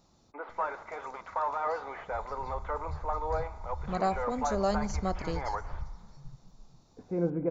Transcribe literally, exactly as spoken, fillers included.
Марафон желаний смотреть.